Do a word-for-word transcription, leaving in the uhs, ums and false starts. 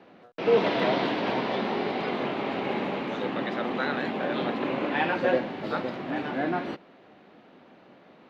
Pakai sarung tangan ya, saya lepas. Enak, enak.